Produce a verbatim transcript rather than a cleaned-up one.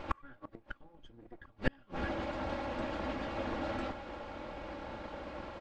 Wow, they called to me to come down.